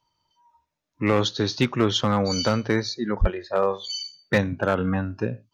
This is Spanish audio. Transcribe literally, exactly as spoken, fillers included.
Los testículos son abundantes y localizados ventralmente.